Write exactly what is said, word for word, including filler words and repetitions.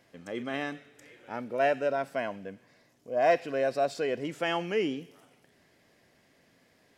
him. Amen? I'm glad that I found him. Well, actually, as I said, he found me.